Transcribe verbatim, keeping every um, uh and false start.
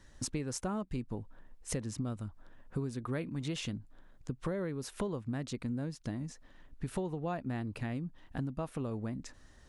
"Must be the Star People," said his mother, who was a great magician. The prairie was full of magic in those days, before the white man came and the buffalo went.